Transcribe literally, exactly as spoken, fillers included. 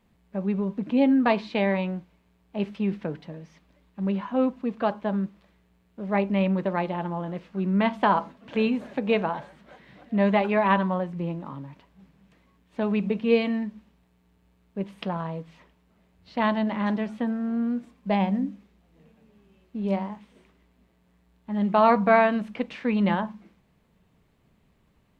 But we will begin by sharing a few photos. And we hope we've got them the right name with the right animal. And if we mess up, please forgive us. Know that your animal is being honored. So we begin with slides. Shannon Anderson's Ben. Yes. And then Barb Burns' Katrina.